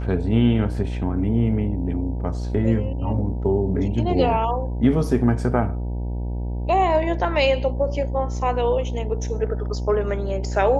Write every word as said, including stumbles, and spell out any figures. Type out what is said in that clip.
cafezinho, assistir um anime, dei um passeio, então tô bem de Que boa. legal. E você, como é que você tá? É, eu também, eu tô um pouquinho cansada hoje, né? Que eu descobri que eu tô com os probleminha de saúde.